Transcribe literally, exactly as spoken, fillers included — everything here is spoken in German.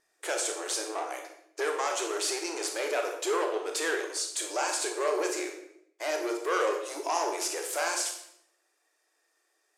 Customers in mind. Their modular seating is made out of durable materials to last and grow with you. And with Burrow, you always get fast,